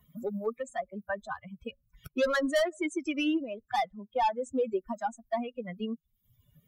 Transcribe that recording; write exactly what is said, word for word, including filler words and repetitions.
वो मोटरसाइकिल पर जा रहे थे। ये मंजर सीसीटीवी में कैद हो गया, जिसमें देखा जा सकता है कि नदीम